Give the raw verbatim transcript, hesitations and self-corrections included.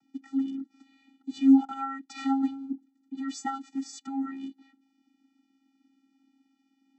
Okay, you are telling yourself the story